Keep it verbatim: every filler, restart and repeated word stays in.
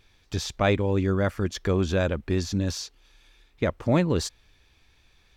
despite all your efforts, goes out of business. Yeah, pointless.